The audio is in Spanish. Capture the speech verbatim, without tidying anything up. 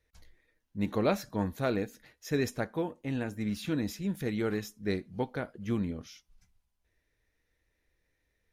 Nicolás González se destacó en las divisiones inferiores de Boca Juniors.